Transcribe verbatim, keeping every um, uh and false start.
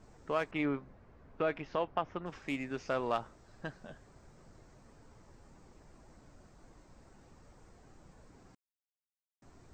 Tô aqui, tô aqui só passando o feed do celular.